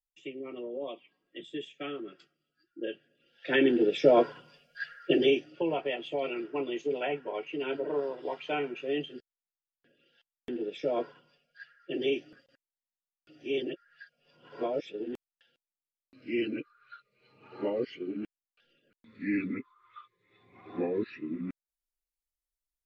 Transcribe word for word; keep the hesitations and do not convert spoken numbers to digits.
One of the lot, it's this farmer that came into the shop and he pulled up outside on one of these little ag bikes, you know, like sewing machines, and into the shop and he, he and it, close and he and it, close and he and it, close and